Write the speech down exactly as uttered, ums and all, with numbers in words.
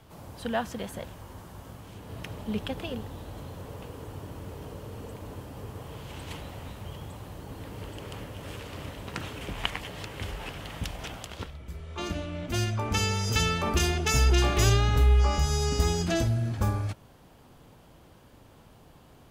så löser det sig. Lycka till!